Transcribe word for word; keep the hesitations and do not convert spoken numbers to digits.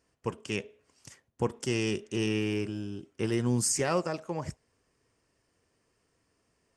Porque, porque el, el enunciado tal como